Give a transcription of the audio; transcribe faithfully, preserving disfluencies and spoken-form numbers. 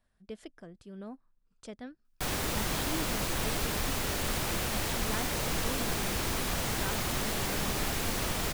difficult, you know, Chetan. That she has taken that she likes to do it rather than